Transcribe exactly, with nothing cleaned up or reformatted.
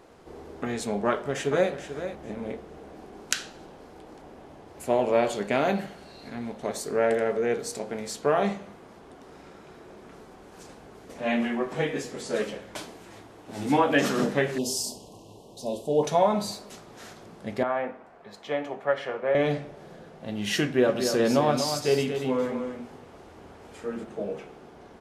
Reasonable brake pressure there. Then we fold it out again, and we'll place the rag over there to stop any spray. And we repeat this procedure. And you might need to repeat this, say, four times. Again, just gentle pressure there, and you should be able to see a nice steady plume through the port.